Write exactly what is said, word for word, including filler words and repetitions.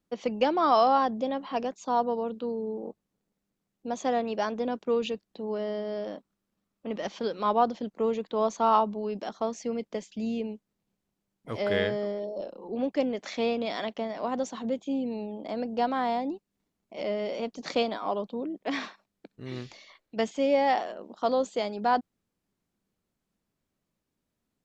في الجامعة اه عدينا بحاجات صعبة برضو. مثلا يبقى عندنا بروجكت و... ونبقى في... مع بعض في البروجكت وهو صعب، ويبقى خلاص يوم التسليم. اوكي. آه، وممكن نتخانق. انا كان واحدة صاحبتي من ايام الجامعة يعني، آه، هي بتتخانق على طول. امم. بس هي خلاص يعني بعد